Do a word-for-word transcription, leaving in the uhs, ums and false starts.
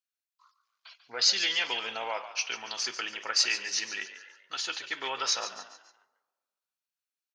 Василий не был виноват, что ему насыпали непросеянной земли, но все-таки было досадно.